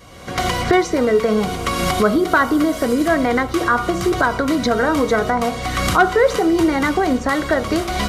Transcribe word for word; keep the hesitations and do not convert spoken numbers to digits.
फिर से मिलते हैं। वहीं पार्टी में समीर और नैना की आपसी बातों में झगड़ा हो जाता है और फिर समीर नैना को इंसल्ट करते